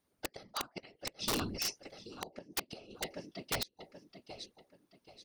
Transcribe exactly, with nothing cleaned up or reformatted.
but then pocketed the keys. The key opened the gate, opened the gate, opened the gate, opened the gate.